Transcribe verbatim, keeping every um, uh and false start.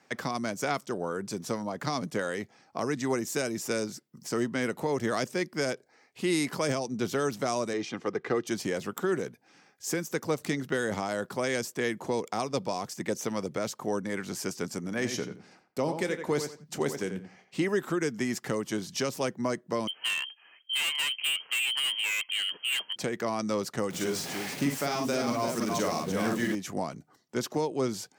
comments afterwards and some of my commentary. I'll read you what he said. He says, so he made a quote here. I think that he, Clay Helton, deserves validation for the coaches he has recruited. Since the Cliff Kingsbury hire, Clay has stayed, quote, out of the box to get some of the best coordinators' assistants in the nation. nation. Don't, Don't get, get it quist- twisted. twisted. He recruited these coaches just like Mike Bohn. Take on those coaches. He found them and offered the job and interviewed each one. This quote was